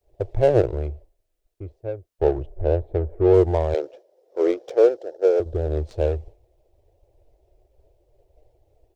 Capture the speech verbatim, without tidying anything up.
Apparently, he sensed what was passing through her mind, for he turned to her again and said,